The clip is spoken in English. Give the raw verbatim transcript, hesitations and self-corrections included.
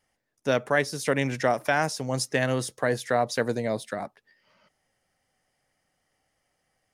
The price is starting to drop fast, and once Thanos' price drops, everything else dropped.